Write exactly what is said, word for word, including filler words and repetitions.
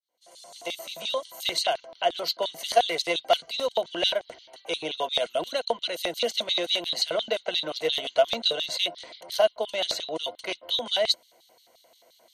decidió cesar a los concejales del Partido Popular en el gobierno. En una comparecencia este mediodía en el Salón de Plenos del Ayuntamiento de Orense, Jácome aseguró que toma este